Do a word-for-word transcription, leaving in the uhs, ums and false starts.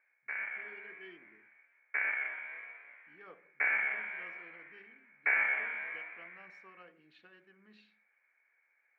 Bizimki öyle değildi. Yok, bizimki biraz öyle değil. Bizimki depremden sonra inşa edilmiş.